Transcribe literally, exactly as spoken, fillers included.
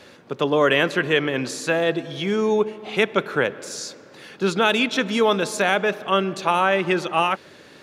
But the Lord answered him and said, "You hypocrites! Does not each of you on the Sabbath untie his ox